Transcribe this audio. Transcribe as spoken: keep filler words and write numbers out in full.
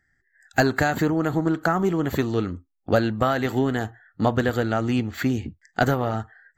அல் காஃபிரூன ஹுமுல் காமிலூன fill ظுல்ம் வல் பாலிகூன மப்லகல் அலீம் ஃபீஹ். அதுவா